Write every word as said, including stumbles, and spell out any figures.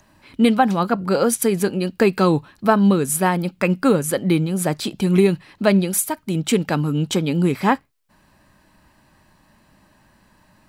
Nền văn hóa gặp gỡ xây dựng những cây cầu và mở ra những cánh cửa dẫn đến những giá trị thiêng liêng và những sắc tín truyền cảm hứng cho những người khác.